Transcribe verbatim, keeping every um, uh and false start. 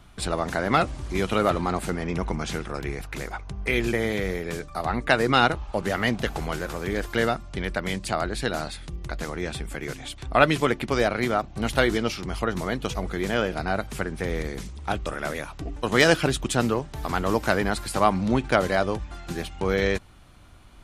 es la banca de mar, y otro de balonmano femenino, como es el Rodríguez Cleva. El de la banca de mar, obviamente, como el de Rodríguez Cleva, tiene también chavales en las categorías inferiores. Ahora mismo el equipo de arriba no está viviendo sus mejores momentos, aunque viene de ganar frente al Torrelavega. Os voy a dejar escuchando a Manolo Cadenas, que estaba muy cabreado después